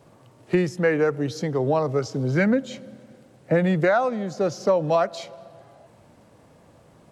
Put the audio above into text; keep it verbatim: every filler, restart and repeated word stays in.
He's made every single one of us in his image, and he values us so much